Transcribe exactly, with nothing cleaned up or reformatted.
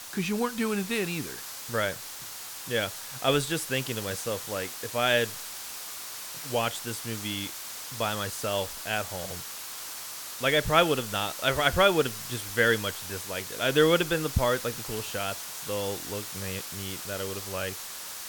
Because you weren't doing it then either. Right. Yeah. I was just thinking to myself, like, if I had watched this movie by myself at home, like, I probably would have not, I, I probably would have just very much disliked it. I, there would have been the part, like, the cool shots that still looked neat that I would have liked.